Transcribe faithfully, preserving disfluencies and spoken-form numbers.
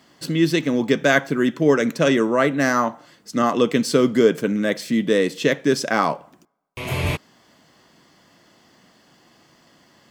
music and we'll get back to the report. I can tell you right now, it's not looking so good for the next few days. Check this out.